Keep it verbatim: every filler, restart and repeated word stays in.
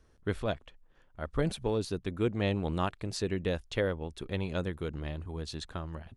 Reflect. Our principle is that the good man will not consider death terrible to any other good man who is his comrade.